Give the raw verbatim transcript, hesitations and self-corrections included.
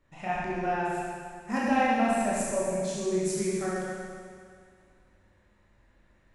A happy laugh, and I must have spoken truly, sweetheart.